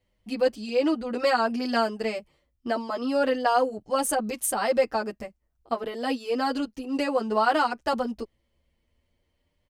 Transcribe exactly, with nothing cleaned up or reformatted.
ಇವತ್ ಏನೂ ದುಡ್ಮೆ ಆಗ್ಲಿಲ್ಲ ಅಂದ್ರೆ ನಮ್ ಮನೆಯೋರೆಲ್ಲ ಉಪ್ವಾಸ ಬಿದ್ದು ಸಾಯ್ಬೇಕಾಗತ್ತೆ. ಅವ್ರೆಲ್ಲ ಏನಾದ್ರೂ ತಿಂದೇ ಒಂದ್ವಾರ ಆಗ್ತಾ ಬಂತು.